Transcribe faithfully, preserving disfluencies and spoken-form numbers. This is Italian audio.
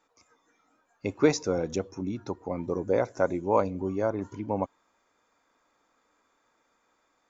E questo era già pulito quando Roberta arrivò a ingoiare il primo macaco.